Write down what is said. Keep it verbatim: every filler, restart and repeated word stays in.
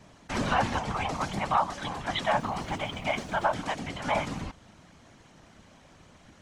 Schreibt an Greenwood, wir brauchen dringend Verstärkung. Verdächtige ist bewaffnet, bitte melden.